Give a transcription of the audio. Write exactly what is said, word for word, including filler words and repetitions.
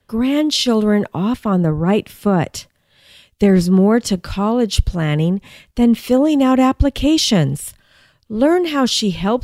grandchildren off on the right foot. There's more to college planning than filling out applications. Learn how she helped